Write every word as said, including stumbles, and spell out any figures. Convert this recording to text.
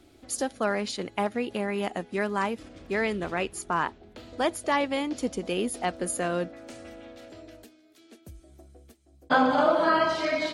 To flourish in every area of your life, you're in the right spot. Let's dive into today's episode. Aloha, Church